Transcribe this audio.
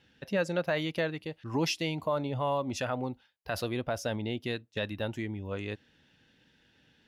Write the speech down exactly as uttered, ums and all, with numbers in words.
از اینا تهیه کرده که رشد این کانی‌ها میشه همون تصاویر پس زمینه‌ای که جدیداً توی میوه‌های